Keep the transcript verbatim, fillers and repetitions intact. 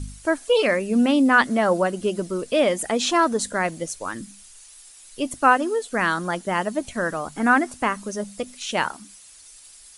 For fear you may not know what a gigaboo is, I shall describe this one. Its body was round like that of a turtle, and on its back was a thick shell.